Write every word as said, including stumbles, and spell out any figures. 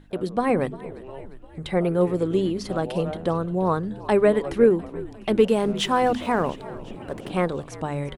It was Byron, and turning over the leaves till I came to Don Juan, I read it through, and began Childe Harold, but the candle expired.